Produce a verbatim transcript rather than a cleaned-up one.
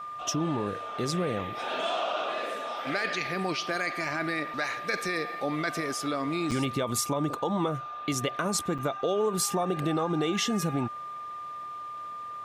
جمهور اسرائیل. وجه مشترک همه وحدت امت اسلامی. Unity of Islamic Ummah is the aspect that all of Islamic denominations have in